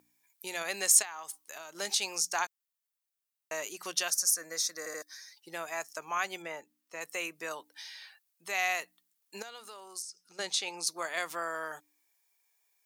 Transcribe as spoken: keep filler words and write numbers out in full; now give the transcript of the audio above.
you know, in the South, uh, lynchings, doc- the Equal Justice Initiative, you know, at the monument that they built, that none of those lynchings were ever